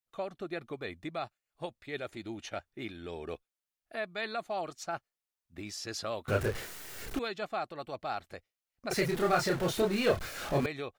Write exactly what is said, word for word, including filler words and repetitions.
corto di argomenti, ma ho piena fiducia in loro. È bella forza, disse Socrate. Tu hai già fatto la tua parte, ma se ti trovassi al posto mio, o meglio,